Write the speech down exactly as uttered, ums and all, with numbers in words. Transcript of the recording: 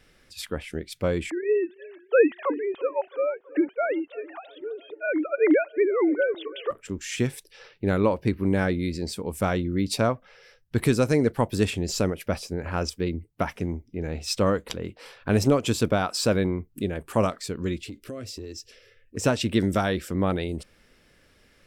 discretionary exposure. Structural shift. You know, a lot of people now using sort of value retail, because I think the proposition is so much better than it has been back in, you know, historically. And it's not just about selling, you know, products at really cheap prices. It's actually giving value for money.